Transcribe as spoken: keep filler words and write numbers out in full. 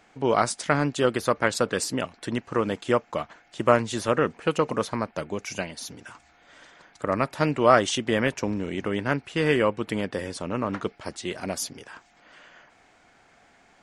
부 아스트라한 지역에서 발사됐으며 드니프로 내 기업과 기반 시설을 표적으로 삼았다고 주장했습니다. 그러나 탄두와 아이씨비엠의 종류, 이로 인한 피해 여부 등에 대해서는 언급하지 않았습니다.